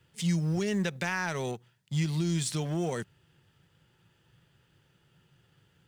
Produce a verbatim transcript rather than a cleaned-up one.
If you win the battle, you lose the war.